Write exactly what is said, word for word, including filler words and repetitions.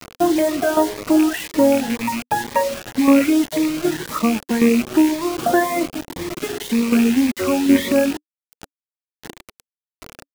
永远都不是我，末日之后会不会是唯一重生？